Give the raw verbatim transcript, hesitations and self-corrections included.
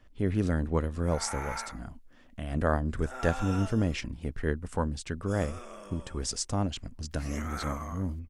Here he learned whatever else there was to know, and, armed with definite information, he appeared before Mister Gray, who, to his astonishment, was dining in his own room.